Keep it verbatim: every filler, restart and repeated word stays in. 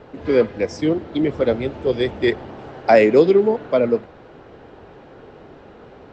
de ampliación y mejoramiento de este aeródromo para los